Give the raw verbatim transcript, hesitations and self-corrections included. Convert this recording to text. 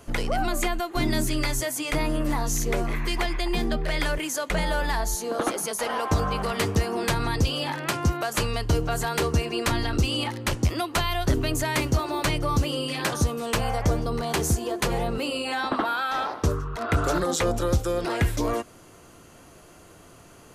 Estoy demasiado buena sin necesidad de gimnasio. Contigo el teniendo pelo rizo, pelo lacio. Si así hacerlo contigo lento es una manía. Disculpa si me estoy pasando, baby, mala mía. Es que no paro de pensar en cómo me comía. No se me olvida cuando me decía tú eres mía, ma. Con nosotros dos no hay forma.